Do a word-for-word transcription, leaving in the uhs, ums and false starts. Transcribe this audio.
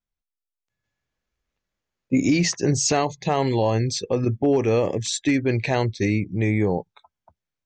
The east and south town lines are the border of Steuben County, New York.